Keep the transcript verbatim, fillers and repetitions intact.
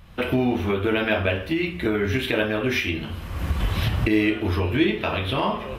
On trouve de la mer Baltique jusqu'à la mer de Chine. Et aujourd'hui, par exemple,